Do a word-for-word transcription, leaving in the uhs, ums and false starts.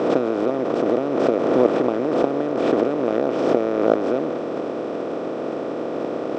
să zone cu siguranță vor fi mai mulți oameni și vrem la ea să realizăm